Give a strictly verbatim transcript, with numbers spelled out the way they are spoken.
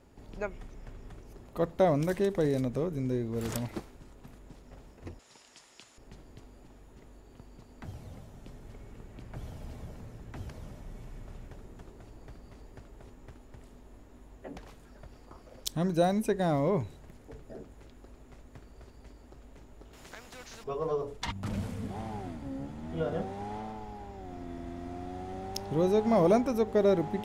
एकदम कट्टा भन्दा केही पाइएन त हो जिन्दगी गरेकोमा हामी जाने चाहिँ कहाँ हो रोजकमा होला नि त जोक्करहरु